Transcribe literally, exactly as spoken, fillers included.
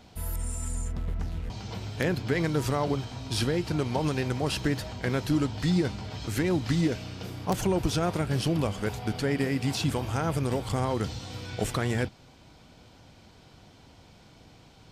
Handbangende vrouwen, zwetende mannen in de moshpit en natuurlijk bier. Veel bier. Afgelopen zaterdag en zondag werd de tweede editie van Havenrock gehouden. Of kan je het